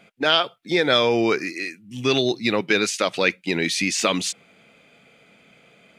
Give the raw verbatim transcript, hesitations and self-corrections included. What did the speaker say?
Now, you know, little, you know, bit of stuff like, you know, you see some